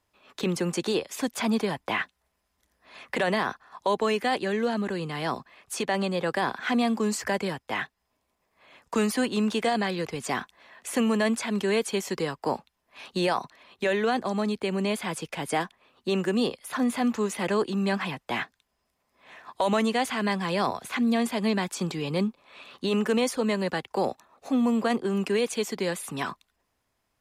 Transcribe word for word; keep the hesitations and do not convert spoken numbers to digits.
김종직이 소찬이 되었다. 그러나 어버이가 연로함으로 인하여 지방에 내려가 함양군수가 되었다. 군수 임기가 만료되자 승문원 참교에 제수되었고 이어 연로한 어머니 때문에 사직하자 임금이 선삼부사로 임명하였다. 어머니가 사망하여 삼 년상을 마친 뒤에는 임금의 소명을 받고 홍문관 응교에 제수되었으며